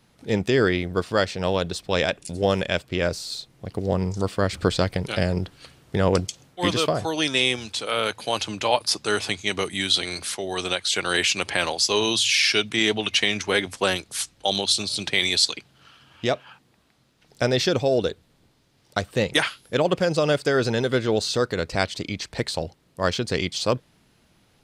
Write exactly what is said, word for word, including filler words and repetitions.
in theory, refresh an OLED display at one F P S, like one refresh per second, yeah. and you know it would or be just fine. Or the poorly named uh, quantum dots that they're thinking about using for the next generation of panels. Those should be able to change wavelength almost instantaneously. Yep, and they should hold it. I think. Yeah. It all depends on if there is an individual circuit attached to each pixel, or I should say each sub